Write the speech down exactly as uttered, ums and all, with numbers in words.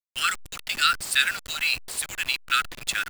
వారు పూర్తిగా శరణు కోరి శివుడిని ప్రార్థించారు.